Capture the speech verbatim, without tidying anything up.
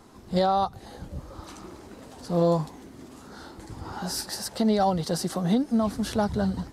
Ja, so, das, das kenne ich auch nicht, dass sie von hinten auf dem Schlag landen.